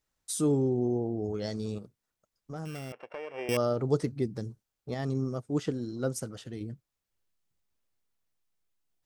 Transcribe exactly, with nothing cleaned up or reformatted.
بحسه يعني مهما تطور هو روبوتك جدا، يعني ما فيهوش اللمسة البشرية.